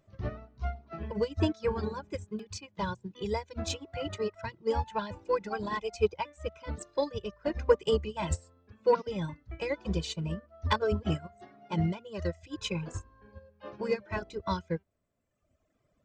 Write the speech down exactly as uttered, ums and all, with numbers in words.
We think you will love this new two thousand eleven Jeep Patriot front-wheel drive four-door Latitude X. It comes fully equipped with A B S, four-wheel, air conditioning, alloy wheels, and many other features. We are proud to offer